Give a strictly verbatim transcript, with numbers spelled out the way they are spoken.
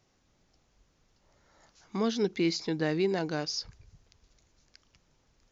можно песню дави на газ